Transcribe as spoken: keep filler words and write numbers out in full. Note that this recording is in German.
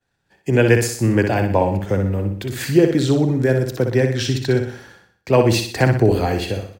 in der letzten mit einbauen können. Und vier Episoden wären jetzt bei der Geschichte, glaube ich, temporeicher.